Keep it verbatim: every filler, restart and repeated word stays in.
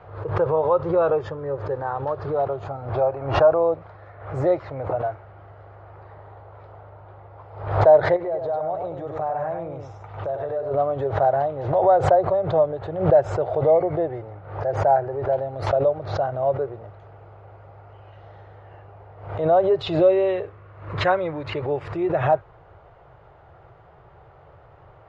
اتفاقاتی که برایشون میفته، نعماتی که برایشون جاری میشه رو ذکر میکنن. در خیلی از جاها اینجور فرهنگ نیست، در خیلی از آدم‌ها اینجور فرهنگ نیست. ما باید سعی کنیم تا میتونیم دست خدا رو ببینیم، دست اهل بیت علیهم السلام رو تو صحنه‌ها ببینیم. اینا یه چیزای کمی بود که گفتید. حتی